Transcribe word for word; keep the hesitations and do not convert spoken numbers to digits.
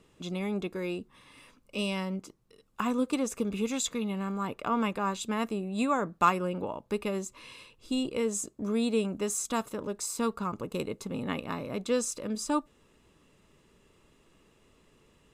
engineering degree. And I look at his computer screen and I'm like, oh my gosh, Matthew, you are bilingual, because he is reading this stuff that looks so complicated to me. And I, I, I just am so